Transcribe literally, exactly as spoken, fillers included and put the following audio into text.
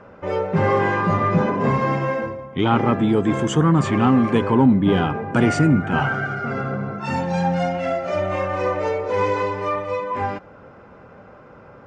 La Radiodifusora Nacional de Colombia presenta